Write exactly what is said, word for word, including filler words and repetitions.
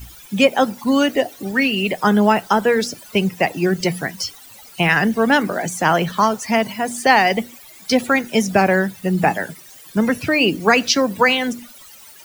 Get a good read on why others think that you're different. And remember, as Sally Hogshead has said, different is better than better. Number three, write your brand's